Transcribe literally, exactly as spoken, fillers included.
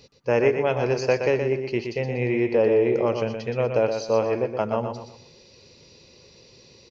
در یک مرحله سعی کرد یک کشتی نیروی دریایی آرژانتین را در ساحل پنما